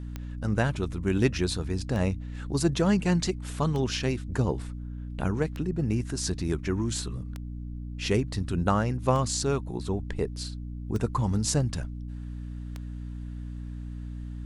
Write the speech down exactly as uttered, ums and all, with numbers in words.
and that of the religious of his day was a gigantic funnel-shaped gulf directly beneath the city of Jerusalem, shaped into nine vast circles or pits with a common center.